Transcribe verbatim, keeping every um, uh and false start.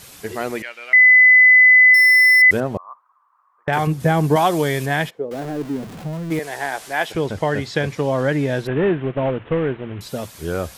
They finally got it up. Them. Down down Broadway in Nashville. That had to be a party and a half. Nashville's party central already as it is with all the tourism and stuff. Yeah.